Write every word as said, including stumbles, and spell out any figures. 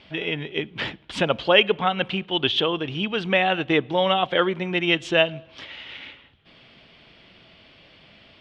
and it sent a plague upon the people to show that he was mad that they had blown off everything that he had said.